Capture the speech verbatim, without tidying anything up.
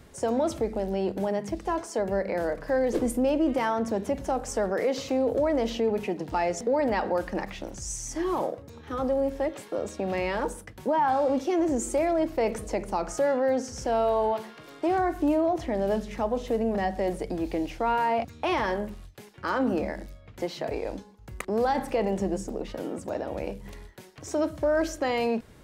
So most frequently, when a TikTok server error occurs, this may be down to a TikTok server issue or an issue with your device or network connections. So, how do we fix this, you may ask? Well, we can't necessarily fix TikTok servers, so there are a few alternative troubleshooting methods you can try, and I'm here to show you. Let's get into the solutions, why don't we? So the first thing